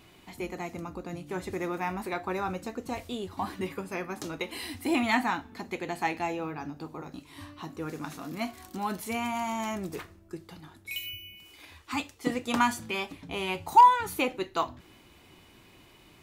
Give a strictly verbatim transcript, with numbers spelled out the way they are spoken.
させていただいて誠に恐縮でございますが、これはめちゃくちゃいい本でございますので、ぜひ皆さん買ってください。概要欄のところに貼っておりますのでね、もう全部グッドノーツ。はい、続きまして、えー、コンセプト。